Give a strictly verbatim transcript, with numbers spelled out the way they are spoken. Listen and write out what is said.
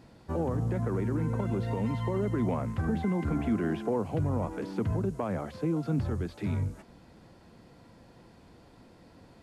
Or Decorator and cordless phones for everyone. Personal computers for home or office supported by our sales and service team.